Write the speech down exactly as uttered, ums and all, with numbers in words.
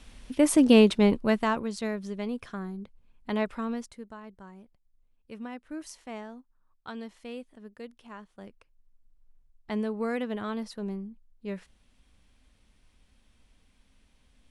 this engagement without reserves of any kind, and I promise to abide by it. If my proofs fail, on the faith of a good Catholic, and the word of an honest woman, your